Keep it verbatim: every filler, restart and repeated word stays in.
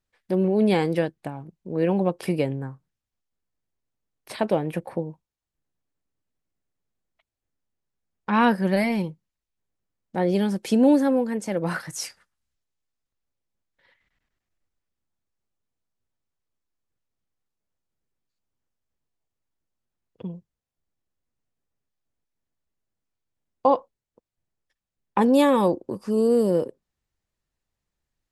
너무 운이 안 좋았다. 뭐 이런 거밖에 기억이 안 나. 차도 안 좋고. 아, 그래. 난 일어나서 비몽사몽 한 채로 와가지고. 응. 어, 아니야. 그,